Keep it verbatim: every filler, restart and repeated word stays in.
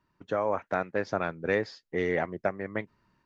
escuchado bastante de San Andrés. Eh, a mí también me